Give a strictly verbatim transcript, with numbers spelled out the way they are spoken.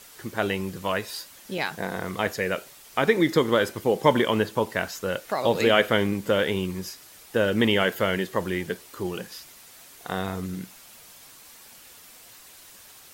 compelling device. Yeah. Um, I'd say that. I think we've talked about this before, probably on this podcast, that probably. Of the iPhone thirteens, the mini iPhone is probably the coolest. Um,